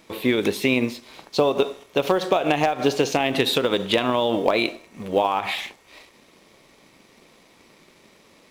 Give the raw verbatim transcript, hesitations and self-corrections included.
A few of the scenes. So the, the first button I have just assigned to sort of a general white wash.